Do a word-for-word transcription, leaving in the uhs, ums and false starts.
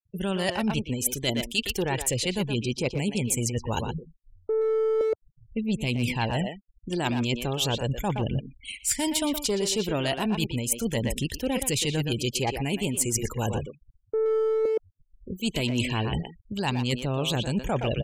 w rolę ambitnej studentki, która chce się dowiedzieć jak najwięcej z wykładu. Witaj, Michale. Dla mnie to żaden problem. Z chęcią wcielę się w rolę ambitnej studentki, która chce się dowiedzieć jak najwięcej z wykładu. Witaj, Michale. Dla mnie to żaden problem.